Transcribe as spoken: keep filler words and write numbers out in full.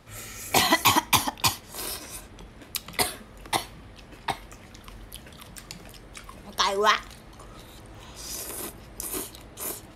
Cay quá.